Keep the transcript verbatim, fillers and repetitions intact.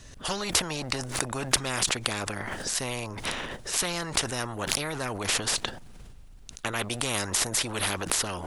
Wholly to me did the good master gather, saying, Say unto them whate'er thou wishest. And I began, since he would have it so.